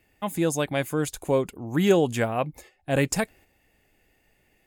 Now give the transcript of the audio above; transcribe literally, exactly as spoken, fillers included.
Now feels like my first, quote, real job at a tech